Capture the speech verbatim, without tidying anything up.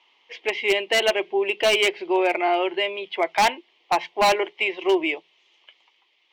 expresidente de la República y exgobernador de Michoacán, Pascual Ortiz Rubio.